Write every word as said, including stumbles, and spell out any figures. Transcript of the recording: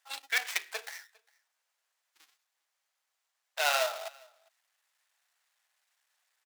üç çıktık. Ee,